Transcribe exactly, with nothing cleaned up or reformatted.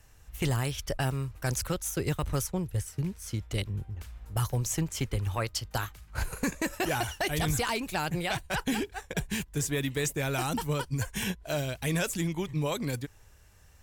Vielleicht ähm, ganz kurz zu Ihrer Person. Wer sind Sie denn? Warum sind Sie denn heute da? Ja, ich habe Sie eingeladen, ja. Das wäre die beste aller Antworten. Äh, einen herzlichen guten Morgen natürlich.